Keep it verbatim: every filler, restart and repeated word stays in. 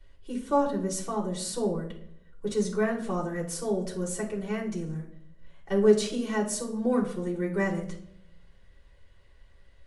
He thought of his father's sword, which his grandfather had sold to a second-hand dealer, and which he had so mournfully regretted.